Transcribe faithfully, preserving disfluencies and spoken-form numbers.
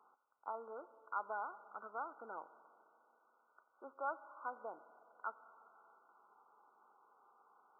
Elder, Abba अथवा genau. Sisters, husband.